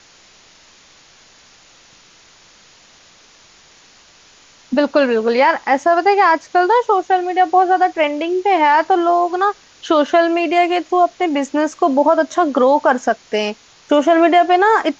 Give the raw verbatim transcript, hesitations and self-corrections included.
बिल्कुल बिल्कुल यार, ऐसा पता है कि आजकल ना सोशल मीडिया बहुत ज्यादा ट्रेंडिंग पे है, तो लोग ना सोशल मीडिया के थ्रू अपने बिजनेस को बहुत अच्छा ग्रो कर सकते हैं। सोशल मीडिया पे ना